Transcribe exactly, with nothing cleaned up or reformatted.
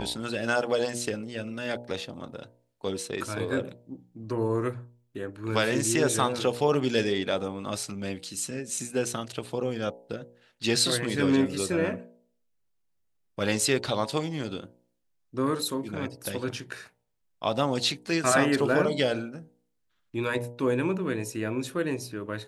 düşünüyorsunuz? Ener Valencia'nın yanına yaklaşamadı gol sayısı Kanka olarak. doğru. Ya buna bir şey Valencia diyemeyeceğim. santrafor bile değil adamın asıl mevkisi. Siz de santrafor oynattı. Jesus muydu Valencia hocanız o mevkisi dönem? ne? Valencia kanat oynuyordu Doğru, sol kanat. Sol United'dayken. açık. Adam açıkta Hayır santrafora lan. geldi. United'da oynamadı Valencia. Yanlış Valencia o. Başka